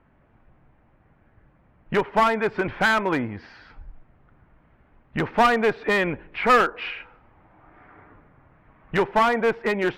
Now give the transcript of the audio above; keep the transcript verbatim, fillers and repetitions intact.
You'll find this in families. You'll find this in church. You'll find this in your